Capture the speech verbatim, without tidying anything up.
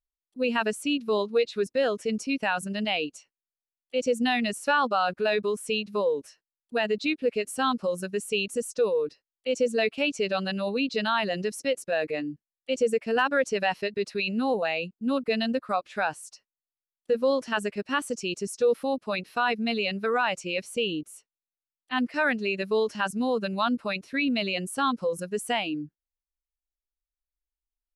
We have a seed vault which was built in two thousand eight. It is known as Svalbard Global Seed Vault, where the duplicate samples of the seeds are stored. It is located on the Norwegian island of Spitsbergen. It is a collaborative effort between Norway, Nordgen and the Crop Trust. The vault has a capacity to store four point five million variety of seeds. And currently the vault has more than one point three million samples of the same.